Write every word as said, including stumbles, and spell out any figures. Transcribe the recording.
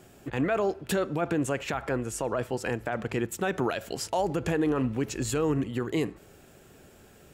and metal to weapons like shotguns, assault rifles, and fabricated sniper rifles, all depending on which zone you're in.